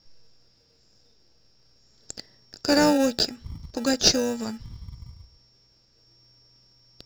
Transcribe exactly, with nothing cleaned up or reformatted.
караоке пугачева